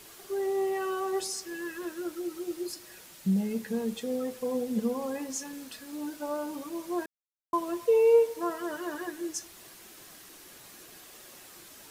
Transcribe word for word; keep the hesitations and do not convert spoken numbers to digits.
we ourselves make a joyful noise unto the Lord, for he lands.